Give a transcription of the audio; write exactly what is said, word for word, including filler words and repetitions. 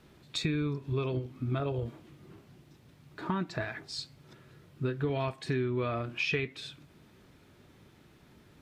two little metal contacts that go off to uh, shaped